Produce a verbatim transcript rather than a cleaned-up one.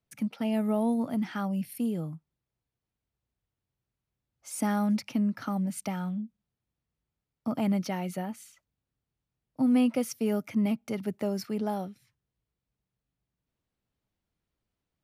can play a role in how we feel. Sound can calm us down, or energize us, or make us feel connected with those we love.